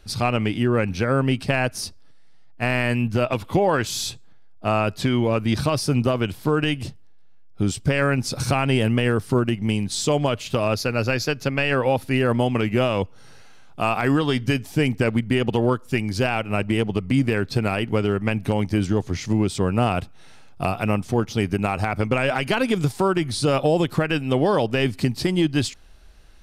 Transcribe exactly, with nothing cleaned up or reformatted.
Chana Meira and Jeremy Katz. And, uh, of course, uh, to uh, the Chassan David Fertig, whose parents, Chani and Meir Fertig, mean so much to us. And as I said to Meir off the air a moment ago, uh, I really did think that we'd be able to work things out and I'd be able to be there tonight, whether it meant going to Israel for Shavuos or not. Uh, and unfortunately, it did not happen. But I, I got to give the Fertigs uh, all the credit in the world. They've continued this